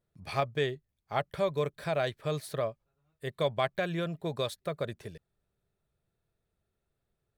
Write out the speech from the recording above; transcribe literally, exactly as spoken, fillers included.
ଭାବେ ଆଠ ଗୋର୍ଖା ରାଇଫଲ୍ସର ଏକ ବାଟାଲିଅନ୍‌କୁ ଗସ୍ତ କରିଥିଲେ ।